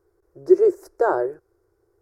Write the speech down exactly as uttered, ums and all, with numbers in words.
dryftar